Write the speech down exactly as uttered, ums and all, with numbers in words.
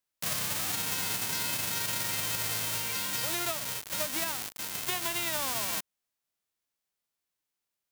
Un libro de poesía. Bienvenido.